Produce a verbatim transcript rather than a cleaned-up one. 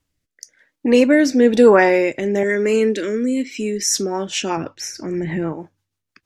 Neighbors moved away and there remained only a few small shops on the hill.